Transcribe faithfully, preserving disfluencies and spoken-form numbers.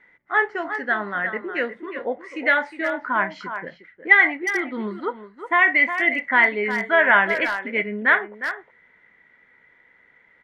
Antioksidanlarda biliyorsunuz oksidasyon karşıtı. Yani vücudumuzu serbest radikallerin zararlı etkilerinden